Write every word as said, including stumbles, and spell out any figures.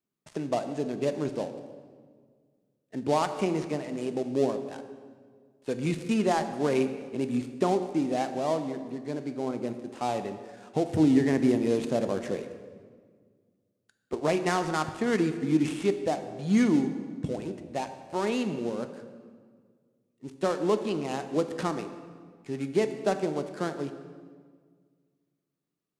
buttons and they're getting results. And blockchain is going to enable more of that. So if you see that, great. And if you don't see that, well, you're, you're going to be going against the tide, and hopefully you're going to be on the other side of our trade. But right now is an opportunity for you to shift that viewpoint, that framework, and start looking at what's coming. Because if you get stuck in what's currently